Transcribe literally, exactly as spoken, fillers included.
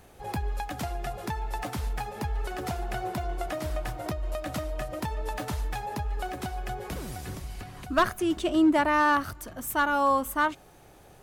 وقتی که این درخت سراسر